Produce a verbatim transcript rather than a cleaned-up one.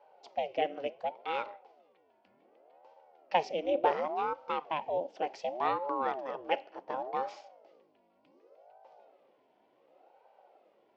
bagian liquid air. Kas ini bahannya T P U fleksibel warna matte atau nude.